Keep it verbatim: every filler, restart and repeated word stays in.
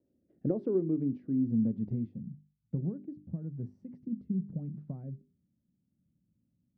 and also removing trees and vegetation. The work is part of the sixty-two point five